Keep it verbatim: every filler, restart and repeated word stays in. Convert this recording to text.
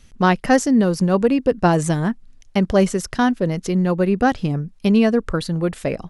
My cousin knows nobody but Bazin and places confidence in nobody but him. Any other person would fail.